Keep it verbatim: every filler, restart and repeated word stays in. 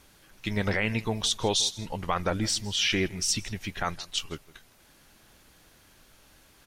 gingen Reinigungskosten und Vandalismusschäden signifikant zurück.